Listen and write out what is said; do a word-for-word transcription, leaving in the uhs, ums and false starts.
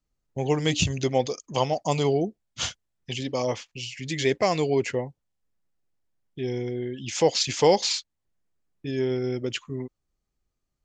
En gros, le mec, il me demande vraiment un euro. Et je lui dis, bah, je lui dis que j'avais pas un euro, tu vois. Et, euh, il force, il force. Et euh, bah, du coup,